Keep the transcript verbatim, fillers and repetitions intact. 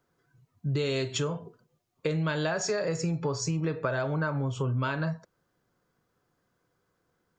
De hecho, en Malasia es imposible para una musulmana